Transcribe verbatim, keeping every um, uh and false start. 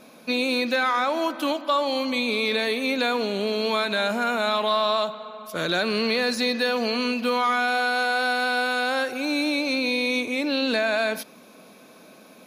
إني دعوت قومي ليلا ونهارا فلم يزدهم دعائي